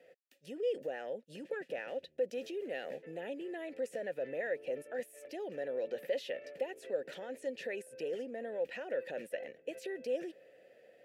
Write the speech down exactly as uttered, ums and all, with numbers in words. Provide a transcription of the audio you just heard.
You eat well, you work out, but did you know ninety-nine percent of Americans are still mineral deficient? That's where Concentrace Daily Mineral Powder comes in. It's your daily